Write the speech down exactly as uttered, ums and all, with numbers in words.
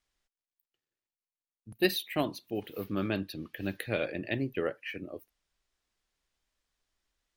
This transport of momentum can occur in any direction of the